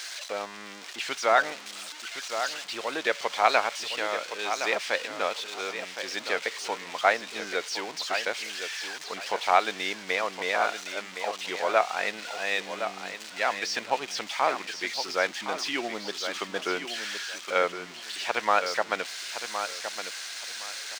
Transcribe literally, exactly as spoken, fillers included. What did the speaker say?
Ähm, ich würde sagen, ich würde sagen, die Rolle der Portale hat sich ja äh, sehr verändert. Ähm, wir sind ja weg vom reinen Initiationsgeschäft und Portale nehmen mehr und mehr ähm, auch die Rolle ein, ein, ja, ein bisschen horizontal unterwegs zu sein, Finanzierungen mitzuvermitteln. Ähm, ich hatte mal, es gab mal eine, hatte mal, es gab mal eine